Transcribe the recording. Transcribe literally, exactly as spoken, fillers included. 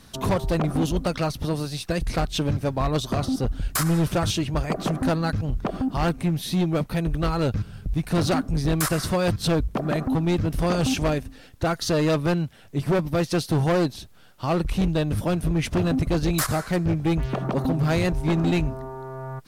Kotz, dein Niveau ist unterklasse, pass auf, dass ich gleich klatsche, wenn ich verbal ausraste. Ich nehme eine Flasche, ich mache Action mit Kanaken. Hard M C im Rap keine Gnade. Wie Kosaken, sie nennen mich das Feuerzeug. Ein Komet mit Feuerschweif. Daxa, ja wenn ich rap, weiß, dass du heulst. Harlequin, deine Freundin für mich springen, ein Ticker sing, ich trag kein Bling Bling. Doch komm High-End wie ein Ling.